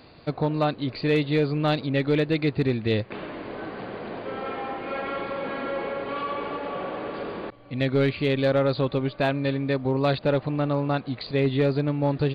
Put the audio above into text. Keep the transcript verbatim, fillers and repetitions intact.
konulan X-ray cihazından İnegöl'e de getirildi. İnegöl şehirler arası otobüs terminalinde Burlaş tarafından alınan X-ray cihazının montajı